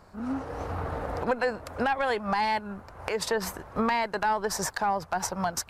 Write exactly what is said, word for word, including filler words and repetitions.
Not really mad. It's just mad that all this is caused by someone's